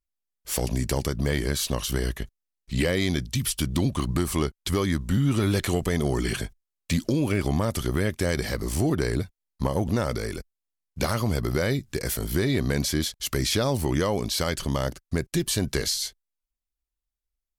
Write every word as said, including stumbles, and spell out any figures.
Valt niet altijd mee, hè, 's nachts werken. Jij in het diepste donker buffelen, terwijl je buren lekker op één oor liggen. Die onregelmatige werktijden hebben voordelen, maar ook nadelen. Daarom hebben wij, de F N V en Mensis, speciaal voor jou een site gemaakt met tips en tests.